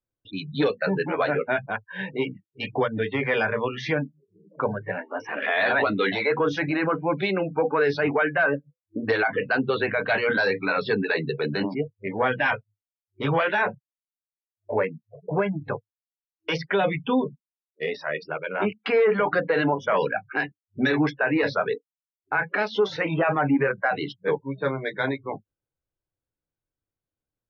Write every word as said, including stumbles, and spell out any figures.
idiotas de Nueva York. y, y cuando llegue la revolución, ¿cómo te las vas a arreglar? Eh, cuando llegue conseguiremos por fin un poco de esa igualdad de la que tanto se cacareó en la Declaración de la Independencia. No, igualdad. Igualdad. Cuento, cuento. Esclavitud. Esa es la verdad. ¿Y qué es lo que tenemos ahora? ¿Eh? Me gustaría saber. ¿Acaso se llama libertad esto? Escúchame, mecánico.